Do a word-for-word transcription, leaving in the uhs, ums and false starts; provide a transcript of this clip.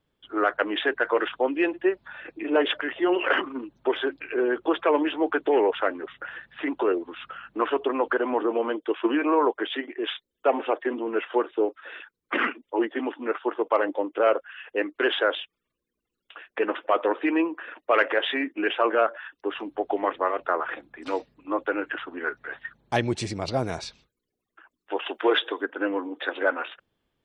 la camiseta correspondiente, y la inscripción pues eh, cuesta lo mismo que todos los años, cinco euros. Nosotros no queremos de momento subirlo, lo que sí estamos haciendo un esfuerzo, o hicimos un esfuerzo para encontrar empresas que nos patrocinen para que así le salga pues un poco más barata a la gente y no, no tener que subir el precio. Hay muchísimas ganas. Por supuesto que tenemos muchas ganas.